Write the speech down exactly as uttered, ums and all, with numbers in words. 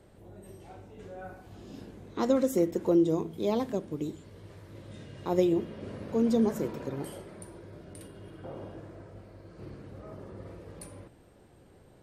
அதோடு சேர்த்து கொஞ்சம் ஏலக்காய் பொடி அதையும் கொஞ்சமாக சேர்த்துக்கிறோம்.